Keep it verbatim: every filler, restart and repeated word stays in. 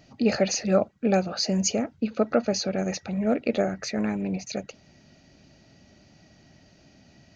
y ejerció la docencia y fue profesora de español y redacción administrativa.